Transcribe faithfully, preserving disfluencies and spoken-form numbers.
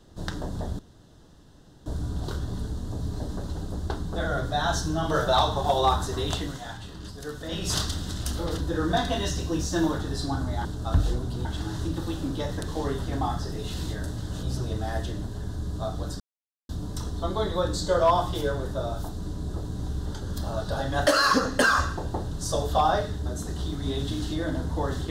There are a vast number of alcohol oxidation reactions that are based, or that are mechanistically similar to this one reaction. Uh, I think if we can get the Corey-Kim oxidation here, we can easily imagine uh, what's. So I'm going to go ahead and start off here with uh, uh, dimethyl sulfide. That's the key reagent here, and then Corey-Kim.